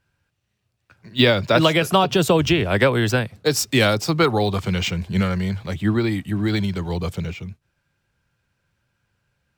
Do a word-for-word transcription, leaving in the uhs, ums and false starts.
Yeah, that's like it's not just O G. I get what you're saying. It's yeah, it's a bit role definition. You know what I mean? Like you really, you really need the role definition.